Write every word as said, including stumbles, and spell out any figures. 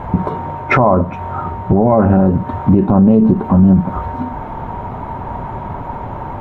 charge warhead detonated on impact.